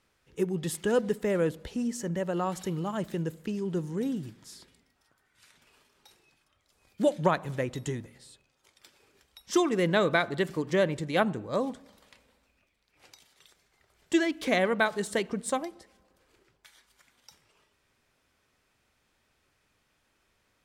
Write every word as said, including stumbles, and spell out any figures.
It will disturb the Pharaoh's peace and everlasting life in the field of reeds. What right have they to do this? Surely they know about the difficult journey to the underworld. Do they care about this sacred site?